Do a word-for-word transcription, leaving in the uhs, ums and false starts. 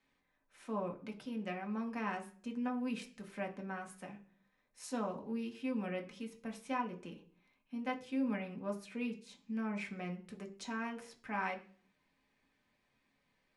For the kinder among us did not wish to fret the master, so we humored his partiality, and that humoring was rich nourishment to the child's pride.